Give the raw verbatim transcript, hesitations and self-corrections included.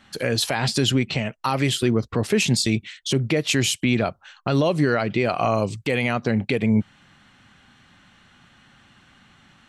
as fast as we can, obviously with proficiency. So get your speed up. I love your idea of getting out there and getting